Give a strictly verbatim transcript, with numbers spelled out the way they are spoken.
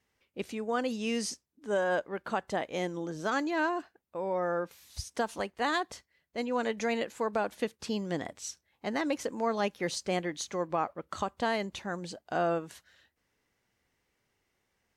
If you want to use the ricotta in lasagna or stuff like that, then you want to drain it for about fifteen minutes. And that makes it more like your standard store-bought ricotta in terms of